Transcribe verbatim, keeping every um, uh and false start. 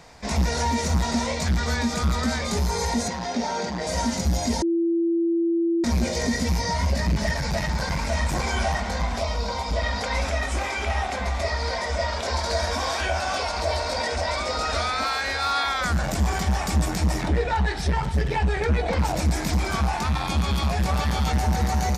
We got the jump together, here we go!